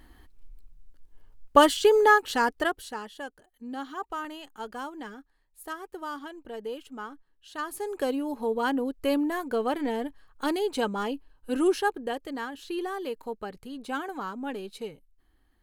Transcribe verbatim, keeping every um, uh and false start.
પશ્ચિમના ક્ષાત્રપ શાસક નહાપાણે અગાઉના સાતવાહન પ્રદેશમાં શાસન કર્યું હોવાનું તેમના ગવર્નર અને જમાઈ ઋષભદત્તના શિલાલેખો પરથી જાણવા મળે છે.